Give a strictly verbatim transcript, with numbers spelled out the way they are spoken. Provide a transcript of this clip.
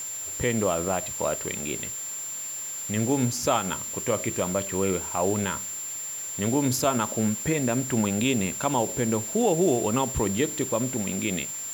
upendo wa dhati kwa watu wengine. Ni ngumu sana kutoa kitu ambacho wewe hauna. Ni ngumu sana kumpenda mtu mwingine kama upendo huo huo unao project kwa mtu mwingine